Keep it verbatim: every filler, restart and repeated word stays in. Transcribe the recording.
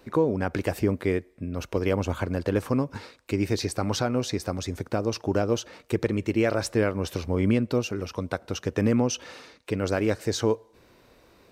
una aplicación que nos podríamos bajar en el teléfono que dice si estamos sanos, si estamos infectados, curados, que permitiría rastrear nuestros movimientos, los contactos que tenemos, que nos daría acceso